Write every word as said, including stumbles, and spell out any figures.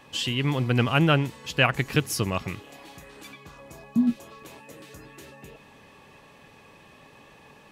schieben und mit einem anderen Stärke Crit zu machen.